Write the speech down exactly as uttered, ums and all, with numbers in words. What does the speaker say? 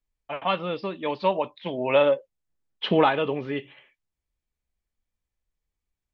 的话，就是说有时候我煮了出来的东西